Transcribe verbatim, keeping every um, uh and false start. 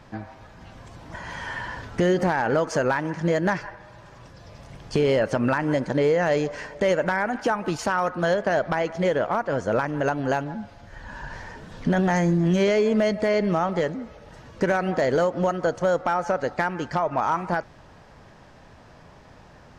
cứ thả lột sở lanh nên nè chia sầm lanh nên này hay tê và đá nó trong vì sao mới thở bay kia rồi ót rồi sở lanh mà lần lần nâng này nghe men tên món tiền cái răn để lột muôn tờ thơ bao sao để cam bị khâu mà ăn thật